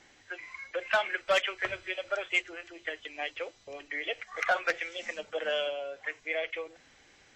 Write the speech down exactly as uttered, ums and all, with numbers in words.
በጣም ልባቸው ተነግቶ የነበረው ሴት እህቶቻችን ናቸው ወንዱ ይልቅ በጣም በስሜት ነበር ተግቢራቸው